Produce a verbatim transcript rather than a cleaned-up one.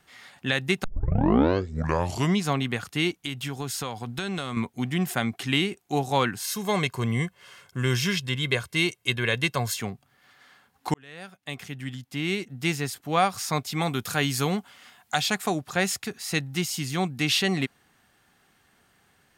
La détention ou la remise en liberté est du ressort d'un homme ou d'une femme clé au rôle souvent méconnu, le juge des libertés et de la détention. Colère, incrédulité, désespoir, sentiment de trahison, à chaque fois ou presque, cette décision déchaîne les...